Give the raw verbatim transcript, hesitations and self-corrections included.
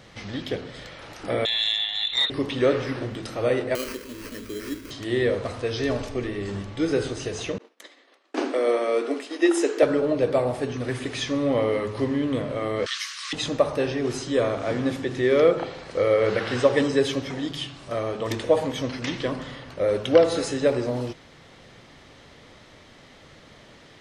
public. Euh, copilote du groupe de travail qui est partagé entre les, les deux associations. Euh, donc l'idée de cette table ronde, elle parle en fait d'une réflexion euh, commune, euh, une réflexion partagée aussi à, à U N F P T E, euh, bah, que les organisations publiques, euh, dans les trois fonctions publiques, hein, euh, doivent se saisir des enjeux